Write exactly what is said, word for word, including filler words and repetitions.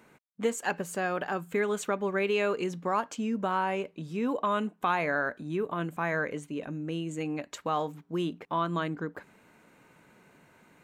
This episode of Fearless Rebel Radio is brought to you by You on Fire. You on Fire is the amazing twelve-week online group